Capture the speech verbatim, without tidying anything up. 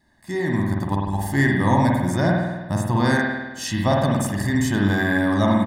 כתבות פרופיל בעומק וזה, אז אתה רואה שבעת המצליחים של עולם